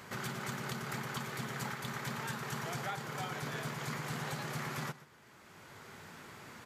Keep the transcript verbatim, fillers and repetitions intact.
Drop your phone in there.